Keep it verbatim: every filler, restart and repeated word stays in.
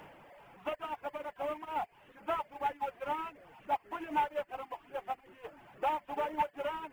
زه دا خبره کوم چې دا صوبایي وزیران د خپلې مالیې سره مخالفت کوي. دا صوبایي وزیران